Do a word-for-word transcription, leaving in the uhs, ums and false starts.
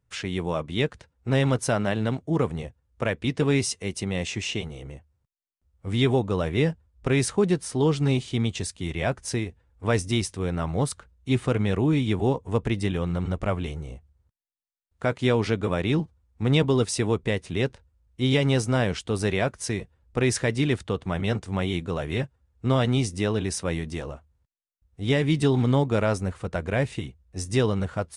его объект на эмоциональном уровне, пропитываясь этими ощущениями. В его голове происходят сложные химические реакции, воздействуя на мозг и формируя его в определенном направлении. Как я уже говорил, мне было всего пять лет, и я не знаю, что за реакции происходили в тот момент в моей голове, но они сделали свое дело. Я видел много разных фотографий, сделанных отцом.